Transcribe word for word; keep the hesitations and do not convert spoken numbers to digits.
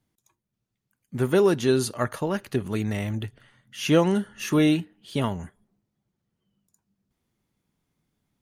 The villages are collectively named Sheung Shui Heung.